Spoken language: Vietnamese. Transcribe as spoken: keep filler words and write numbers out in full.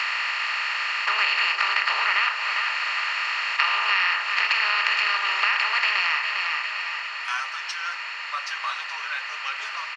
Tôi nghĩ về công ty cũ rồi đó. À, nhưng mà tôi chưa, tôi chưa báo cho công ty này à? À, tôi chưa. Bạn chưa báo cho tôi cái này, tôi mới biết thôi.